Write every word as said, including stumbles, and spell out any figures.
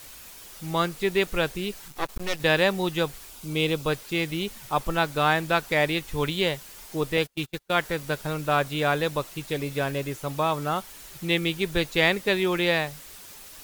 मंच दे प्रति अपने डरै मूजब मेरे बच्चे दी अपना गायन दा करियर छोड़ियै कुतै किश घट्ट दखलअंदाजी आह्‌ले बक्खी चली जाने दी संभावना ने मिगी बेचैन करी ओड़ेआ ऐ।